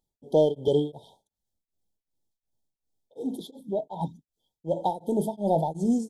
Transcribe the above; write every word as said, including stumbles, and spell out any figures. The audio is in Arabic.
الطائر الجريح. انت شوف وقعت وقعتني في احمد عبد العزيز